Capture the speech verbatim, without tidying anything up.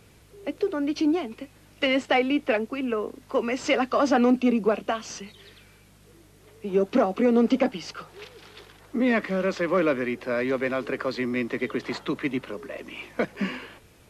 E tu non dici niente? Te ne stai lì tranquillo, come se la cosa non ti riguardasse. Io proprio non ti capisco. Mia cara, se vuoi la verità, io ho ben altre cose in mente che questi stupidi problemi.